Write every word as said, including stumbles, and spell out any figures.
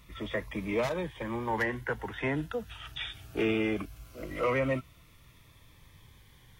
sus actividades en un noventa por ciento. Eh, obviamente